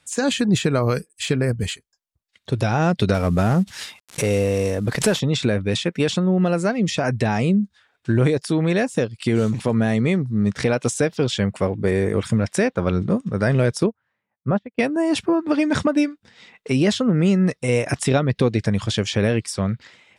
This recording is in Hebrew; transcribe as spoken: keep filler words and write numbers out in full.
בקצה השני של, ה... של היבשת. תודה, תודה רבה. Uh, בקצה השני של היבשת יש לנו מלזנים שעדיין לא יצאו מלת'ר, כאילו הם כבר מאיימים מתחילת הספר שהם כבר ב... הולכים לצאת, אבל לא, עדיין לא יצאו. מה שכן, יש פה דברים נחמדים. יש לנו מין uh, עצירה מתודית, אני חושב, של אריקסון,